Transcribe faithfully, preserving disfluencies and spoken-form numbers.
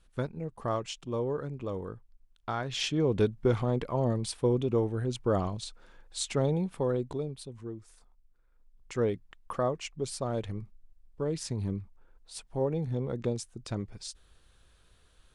Ventnor crouched lower and lower, eyes shielded behind arms folded over his brows, straining for a glimpse of Ruth. Drake crouched beside him, bracing him, supporting him against the tempest.